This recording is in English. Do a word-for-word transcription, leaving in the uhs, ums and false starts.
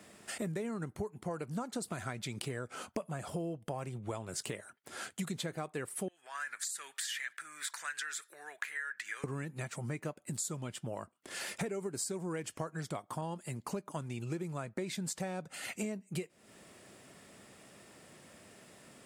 And they are an important part of not just my hygiene care, but my whole body wellness care. You can check out their full line of soaps, shampoos, cleansers, oral care, deodorant, natural makeup, and so much more. Head over to silver edge partners dot com and click on the Living Libations tab and get